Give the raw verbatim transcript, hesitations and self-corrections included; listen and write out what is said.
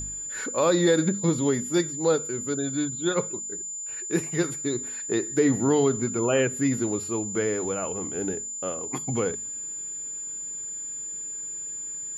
All you had to do was wait six months and finish this show. Because it, it, they ruined it. The last season was so bad without him in it. Um, but